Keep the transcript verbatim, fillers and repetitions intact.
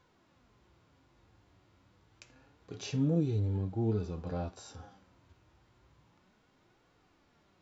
почему я не могу разобраться